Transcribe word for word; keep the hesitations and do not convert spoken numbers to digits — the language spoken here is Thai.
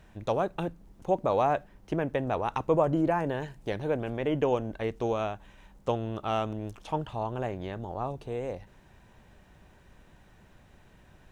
แต่ว่าพวกแบบว่าที่มันเป็นแบบว่า upper body ได้นะอย่างถ้าเกิดมันไม่ได้โดนไอตัวตรงช่องท้องอะไรอย่างเงี้ยหมอว่าโอเค